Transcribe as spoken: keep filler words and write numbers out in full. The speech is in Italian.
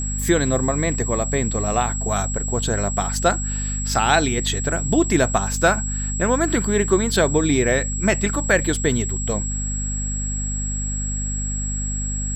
Azione normalmente con la pentola l'acqua per cuocere la pasta, sali eccetera, butti la pasta, nel momento in cui ricomincia a bollire metti il coperchio, spegni tutto.